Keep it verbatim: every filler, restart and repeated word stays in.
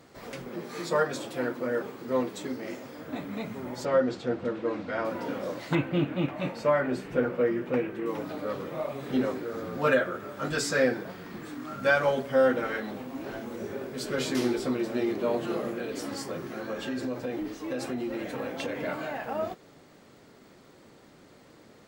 Sorry, Mister Turnplayer, we're going to Tube Meet. Sorry, Mister Turnplayer, we're going to Ballad. Sorry, Mister Turnplayer, you're playing a duo with the rubber. You know, whatever. I'm just saying, that old paradigm, especially when somebody's being indulgent and it's this like, you know, machismo thing, that's when you need to like check out.